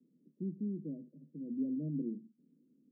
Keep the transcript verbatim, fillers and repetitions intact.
Sí, sí, se, se me olvidó el nombre.